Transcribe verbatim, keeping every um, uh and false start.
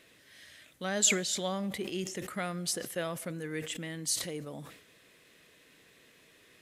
Lazarus longed to eat the crumbs that fell from the rich man's table.